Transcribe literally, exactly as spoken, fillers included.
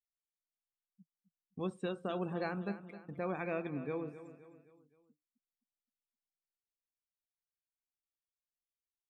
بص يا اسطى، اول حاجه عندك انت، اول حاجه راجل متجوز.